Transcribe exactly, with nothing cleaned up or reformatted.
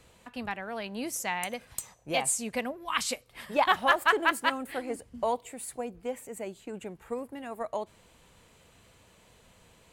Talking about earlier, and you said yes, it's, you can wash it. Yeah, Halston is known for his ultra suede. This is a huge improvement over ultra.